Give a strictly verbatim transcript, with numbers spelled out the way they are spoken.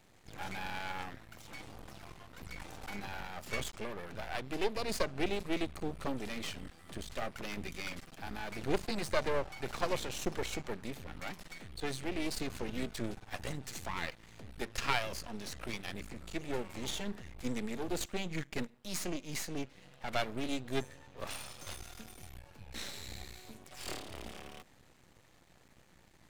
and uh, and uh, Frostcrawler. I believe that is a really really cool combination to start playing the game. And uh, the good thing is that are, the colors are super super different, right? So it's really easy for you to identify the tiles on the screen, and if you keep your vision in the middle of the screen, you can easily easily have a really good uh,